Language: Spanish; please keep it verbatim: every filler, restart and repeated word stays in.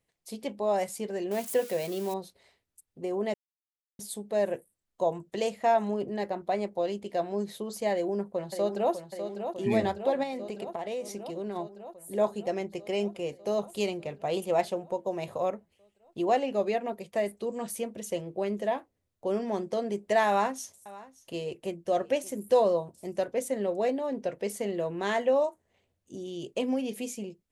Sí te puedo decir del nuestro que venimos de una súper compleja, muy, una campaña política muy sucia de unos con los otros. Y bueno, Sí. actualmente que parece que uno, lógicamente, creen que todos quieren que al país le vaya un poco mejor, igual el gobierno que está de turno siempre se encuentra con un montón de trabas que, que entorpecen todo, entorpecen lo bueno, entorpecen lo malo, y es muy difícil